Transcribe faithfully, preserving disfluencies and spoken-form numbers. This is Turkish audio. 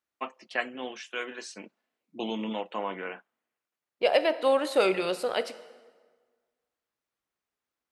vakti kendini oluşturabilirsin bulunduğun ortama göre. Ya evet, doğru söylüyorsun. Açık